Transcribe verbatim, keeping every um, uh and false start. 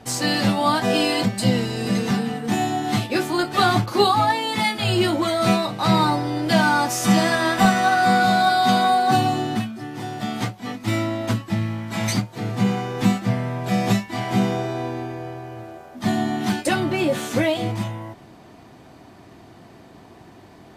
This is what you do. You flip a coin and you will understand. Don't be afraid.